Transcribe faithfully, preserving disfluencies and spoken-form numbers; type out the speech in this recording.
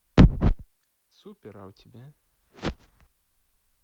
супер а у тебя